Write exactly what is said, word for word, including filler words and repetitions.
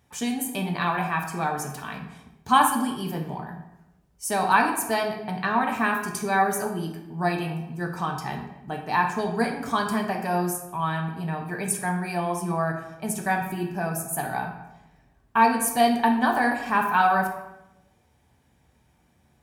options in an hour and a half, two hours of time, possibly even more. So I would spend an hour and a half to two hours a week writing your content, like the actual written content that goes on, you know, your Instagram reels, your Instagram feed posts, et cetera. I would spend another half hour of